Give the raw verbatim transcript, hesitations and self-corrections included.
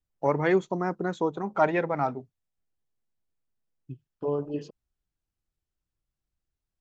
और भाई उसको मैं अपना सोच रहा हूँ करियर बना लूँ। तो ये